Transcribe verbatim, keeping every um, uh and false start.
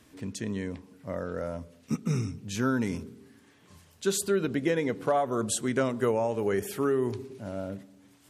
Continue our uh, journey. Just through the beginning of Proverbs, we don't go all the way through. Uh,